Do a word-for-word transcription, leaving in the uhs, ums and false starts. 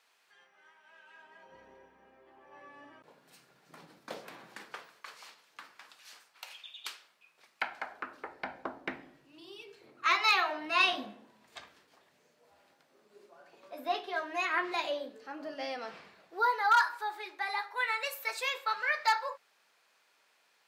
مين؟ أنا يا أمنية. ازيك يا أمنية عاملة ايه؟ الحمد لله يا مها. وأنا واقفة في البلكونة لسه شايفة مرات أبوك